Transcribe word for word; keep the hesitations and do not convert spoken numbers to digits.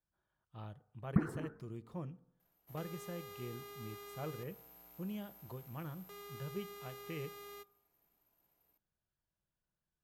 ᱟᱨ ᱵᱟᱨᱜᱮᱥᱟᱭ ᱛᱩᱨᱩᱭ ᱠᱷᱚᱱ ᱵᱟᱨᱜᱮᱥᱟᱭ ᱜᱮᱞ ᱢᱤᱛ ᱥᱟᱞᱨᱮ ᱩᱱᱤᱭᱟᱜ ᱜᱚᱡ ᱢᱟᱲᱟᱝ ᱫᱷᱟᱹᱵᱤᱡ ᱟᱡᱛᱮ